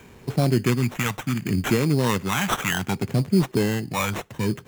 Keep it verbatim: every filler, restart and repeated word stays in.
Co-founder Dylan Field tweeted in January of last year that the company's goal was, quote,